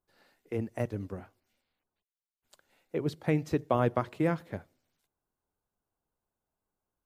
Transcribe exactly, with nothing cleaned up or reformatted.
in Edinburgh. It was painted by Bacchiacca.